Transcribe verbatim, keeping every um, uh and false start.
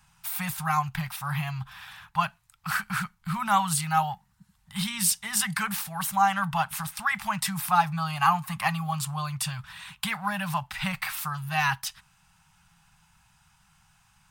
fifth round pick for him. But who knows, you know, he's is a good fourth liner, but for three point two five million dollars, I don't think anyone's willing to get rid of a pick for that.